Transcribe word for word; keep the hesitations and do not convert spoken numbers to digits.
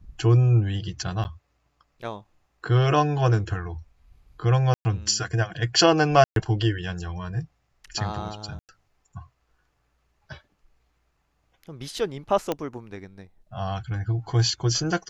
존 윅 있잖아. 어. 그런 거는 별로. 그런 것처럼 음. 진짜 그냥 액션만 보기 위한 영화는 지금 아. 보고 싶지 않다. 어. 미션 임파서블 보면 되겠네. 아 그래. 그, 그, 그 신작도